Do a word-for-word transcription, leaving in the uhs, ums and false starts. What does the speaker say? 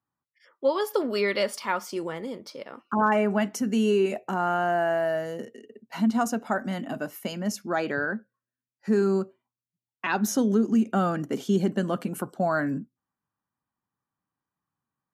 What was the weirdest house you went into? I went to the uh, penthouse apartment of a famous writer who absolutely owned that he had been looking for porn